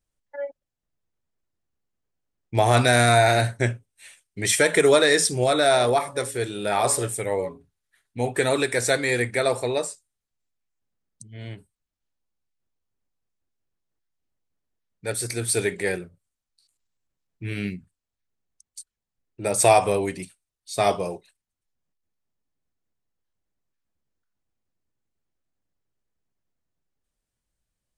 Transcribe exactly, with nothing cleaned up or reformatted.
ما هو انا مش فاكر ولا اسم ولا واحدة في العصر الفرعوني. ممكن اقول لك اسامي رجالة وخلص. مم. لبست لبس الرجالة. امم. لا، صعبة أوي دي. صعبة أوي.